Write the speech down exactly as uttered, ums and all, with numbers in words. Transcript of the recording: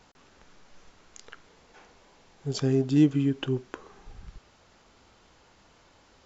зайди в ютуб